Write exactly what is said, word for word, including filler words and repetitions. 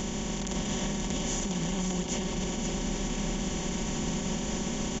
песни на работе